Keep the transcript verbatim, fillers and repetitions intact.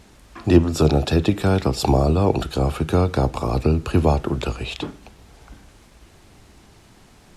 Neben seiner Tätigkeit als Maler und Grafiker gab Radl Privatunterricht.